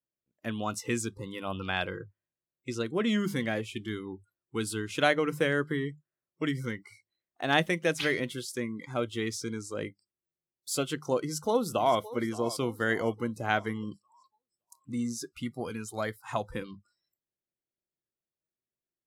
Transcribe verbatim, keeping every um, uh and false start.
and wants his opinion on the matter. He's like, what do you think I should do, Wizard? Should I go to therapy? What do you think? And I think that's very interesting how Jason is like such a close, he's closed he's off, closed but he's off. also very open to having these people in his life help him.